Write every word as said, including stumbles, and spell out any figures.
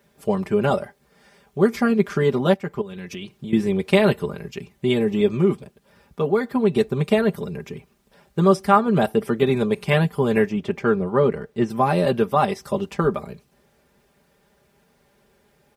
form to another. We're trying to create electrical energy using mechanical energy, the energy of movement. But where can we get the mechanical energy? The most common method for getting the mechanical energy to turn the rotor is via a device called a turbine.